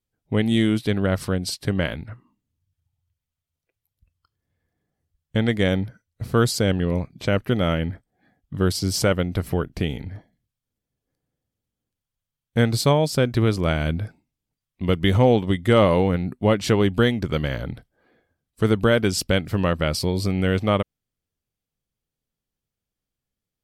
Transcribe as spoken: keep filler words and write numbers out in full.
when used in reference to men. And again, First Samuel chapter nine, verses seven to fourteen. And Saul said to his lad, But behold, we go, and what shall we bring to the man? For the bread is spent from our vessels, and there is not a